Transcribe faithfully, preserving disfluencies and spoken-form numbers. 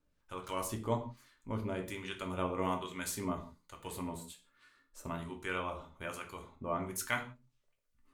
El Clasico. Možno aj tým, že tam hral Ronaldo s Messim a tá pozornosť sa na nich upierala viac ako do Anglicka.